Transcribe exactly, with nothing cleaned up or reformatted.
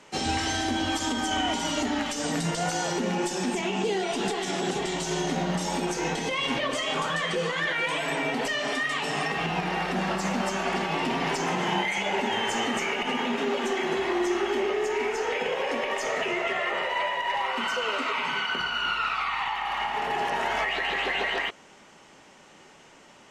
Thank you. Thank you very much. Good night.